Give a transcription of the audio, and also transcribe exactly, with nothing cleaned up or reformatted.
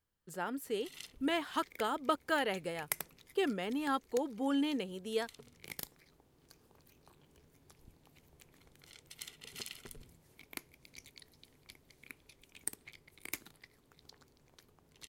انتظام سے میں ہکا بکا رہ گیا کہ میں نے آپ کو بولنے نہیں دیا۔